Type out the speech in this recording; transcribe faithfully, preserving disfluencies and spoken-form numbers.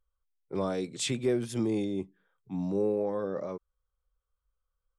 Like, she gives me more of